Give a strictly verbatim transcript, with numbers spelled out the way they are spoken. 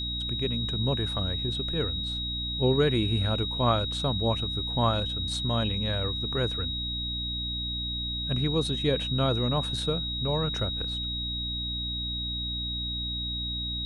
was beginning to modify his appearance. Already he had acquired somewhat of the quiet and smiling air of the brethren, and he was as yet neither an officer nor a Trappist.